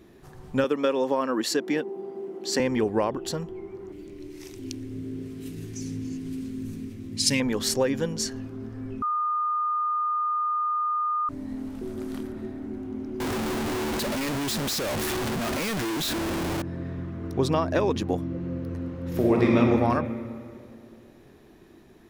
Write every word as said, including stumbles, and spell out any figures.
Another Medal of Honor recipient, Samuel Robertson. Samuel Slavens. To Andrews himself. Now Andrews was not eligible for the Medal of Honor.